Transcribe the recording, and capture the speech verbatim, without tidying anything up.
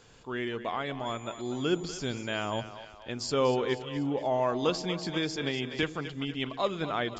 Radio, but I am on Libsyn now. And so if you are listening to this in a different medium other than iTunes,